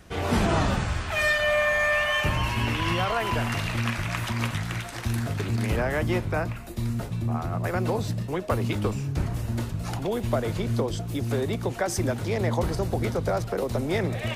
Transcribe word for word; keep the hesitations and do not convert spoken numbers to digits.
Y arranca. Primera galleta. Ah, ahí van dos, muy parejitos. Muy parejitos. Y Federico casi la tiene. Jorge está un poquito atrás, pero también